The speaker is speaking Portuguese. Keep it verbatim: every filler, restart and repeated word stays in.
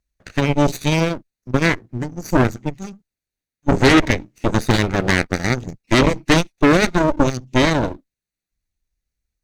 Porque o golfinho não é delicioso. Então, o vaping, que você lembra da árvore, ele tem todo o enterro